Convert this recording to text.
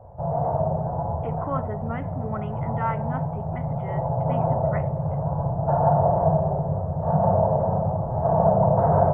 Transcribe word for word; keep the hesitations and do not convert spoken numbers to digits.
It causes most warning and diagnostic messages to be suppressed.